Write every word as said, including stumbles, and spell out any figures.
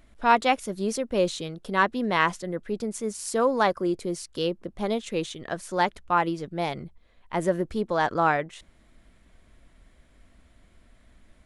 Projects of usurpation cannot be masked under pretenses so likely to escape the penetration of select bodies of men, as of the people at large.